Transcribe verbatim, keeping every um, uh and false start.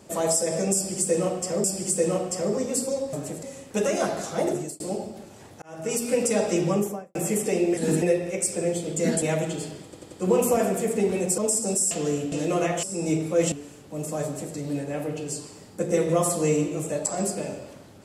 Five seconds because they're not terrible, because they're not terribly useful, but they are kind of useful. Uh, these print out the one, five, and fifteen minute exponentially down to the averages. The one, five, and fifteen minutes constantly, they're not actually in the equation one, five, and fifteen minute averages, but they're roughly of that time span.